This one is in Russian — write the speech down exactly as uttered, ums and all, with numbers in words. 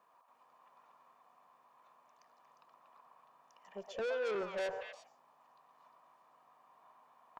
Рычаги.